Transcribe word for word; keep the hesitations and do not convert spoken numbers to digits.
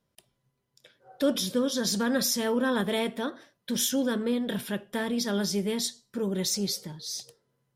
Tots dos es van asseure a la dreta, tossudament refractaris a les idees progressistes.